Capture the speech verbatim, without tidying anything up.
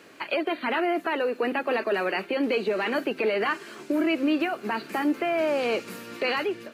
Es de Jarabe de Palo y cuenta con la colaboración de Jovanotti, que le da un ritmillo bastante pegadizo.